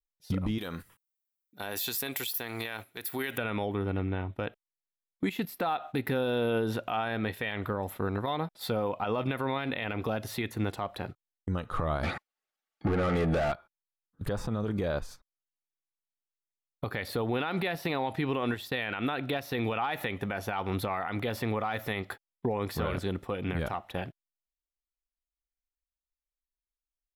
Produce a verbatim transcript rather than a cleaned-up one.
So. You beat him. Uh, it's just interesting. Yeah, it's weird that I'm older than him now, but we should stop because I am a fangirl for Nirvana. So I love Nevermind, and I'm glad to see it's in the top ten. You might cry. We don't need that. Guess another guess. Okay, so when I'm guessing, I want people to understand, I'm not guessing what I think the best albums are. I'm guessing what I think Rolling Stone right. is going to put in their yeah. top ten.